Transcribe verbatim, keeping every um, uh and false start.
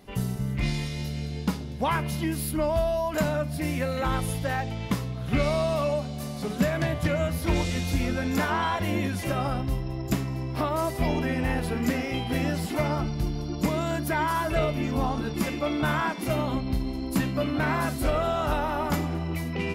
Watch you smolder till you lost that glow. So let me just hold you till the night is done, unfolding as we make this run. Words I love you on the tip of my tongue, tip of my tongue.